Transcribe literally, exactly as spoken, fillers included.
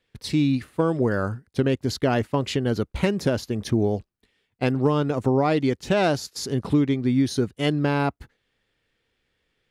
T firmware to make this guy function as a pen testing tool and run a variety of tests, including the use of Nmap,